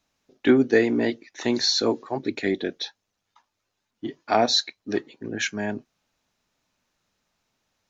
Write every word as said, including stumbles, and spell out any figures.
“Do they make things so complicated?” he asked the Englishman.